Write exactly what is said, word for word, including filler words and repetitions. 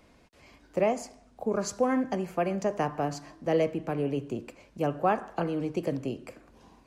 Tres corresponen a diferents etapes de l'Epipaleolític i el quart al Neolític antic.